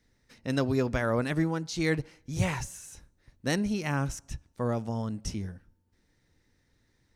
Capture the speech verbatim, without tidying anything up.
in the wheelbarrow, and everyone cheered, yes. Then he asked for a volunteer.